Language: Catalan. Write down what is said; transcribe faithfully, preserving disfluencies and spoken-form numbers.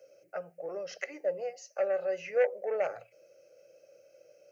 amb colors cridaners a la regió gular.